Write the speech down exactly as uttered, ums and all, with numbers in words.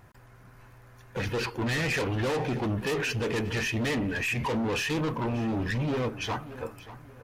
Es desconeix el lloc i context d'aquest jaciment, així com la seva cronologia exacta.